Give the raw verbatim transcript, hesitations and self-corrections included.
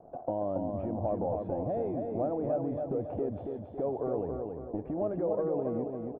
on Jim Harbaugh saying, hey, why don't we have these uh, kids go early? If you want to go early, you,